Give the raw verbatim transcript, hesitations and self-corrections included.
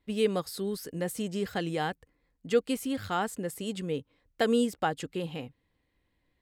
یہ مخصوص نسیجی خلیات جو کسی خاص نسیج میں تمیز پا چکے ہیں